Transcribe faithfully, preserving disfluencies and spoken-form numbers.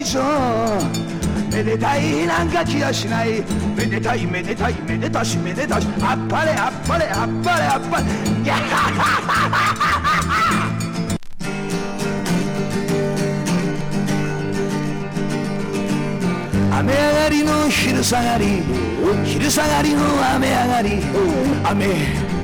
めでたいなんか気がしない。めでたいめでたいめでたしめでたし、あっぱれあっぱれあっぱれあっぱれ、ギャハハハハ。雨上がりの昼下がり、昼下がりの雨上がり、雨